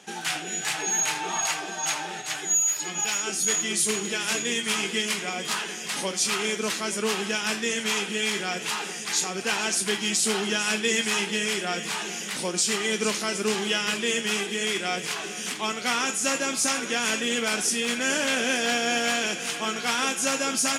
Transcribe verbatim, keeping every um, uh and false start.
دست بگی سوی علی میگیرد، خورشید رو خز روی علی میگیرد. شب دست بگی سوی علی میگیرد، خورشید رو خز روی علی میگیرد. آنقدر زدم سنگ علی بر سینه، آنقدر زدم سنگ